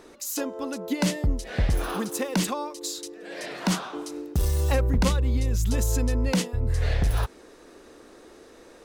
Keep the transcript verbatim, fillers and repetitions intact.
Simple again. When Ted talks, everybody is listening in.